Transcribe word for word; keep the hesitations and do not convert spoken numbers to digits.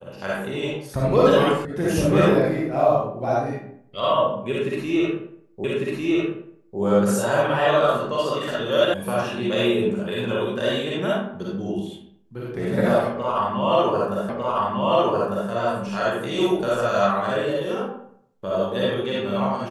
مش عارف ايه. كان متعب، كنت لسه بقول لك ايه، اه وبعدين. اه جبت كتير وجبت كتير. وبس اهم حاجه بقى في الطاسه دي، خلي بالك ما ينفعش تجيب اي جبنه، لان لو جبت اي جبنه بتبوظ. لان كده بتتحرق. هتحطها على النار وهتدخلها على النار وهتدخلها في مش عارف ايه وكذا عمليه كده. فلو جايب الجبنه نوعها